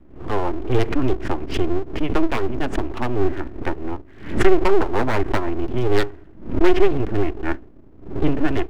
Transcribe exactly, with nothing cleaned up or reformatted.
อิเล็กทรอนิกส์สองชิ้นที่ต้องการที่จะส่งข้อมูลหากันเนาะซึ่งต้องบอกว่า Wi-Fi ในที่นี้ไม่ใช่อินเทอร์เน็ตนะอินเทอร์เน็ต